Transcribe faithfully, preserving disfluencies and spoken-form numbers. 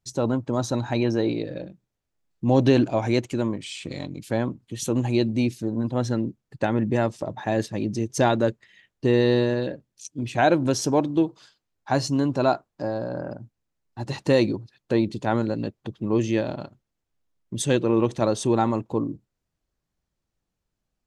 استخدمت مثلا حاجه زي موديل او حاجات كده، مش يعني فاهم، تستخدم الحاجات دي في ان انت مثلا تتعامل بيها في ابحاث، حاجات زي تساعدك ت... مش عارف، بس برضو حاسس ان انت لا آه، هتحتاجه هتحتاج تتعامل، لان التكنولوجيا مسيطرة دلوقتي على سوق العمل كله.